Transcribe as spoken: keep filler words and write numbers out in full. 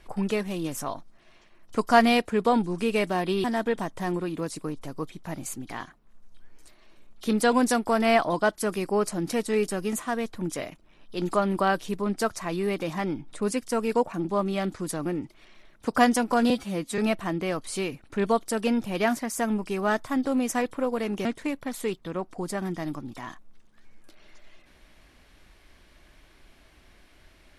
공개회의에서 북한의 불법 무기 개발이 탄압을 바탕으로 이루어지고 있다고 비판했습니다. 김정은 정권의 억압적이고 전체주의적인 사회 통제, 인권과 기본적 자유에 대한 조직적이고 광범위한 부정은 북한 정권이 대중의 반대 없이 불법적인 대량 살상 무기와 탄도미사일 프로그램을 투입할 수 있도록 보장한다는 겁니다.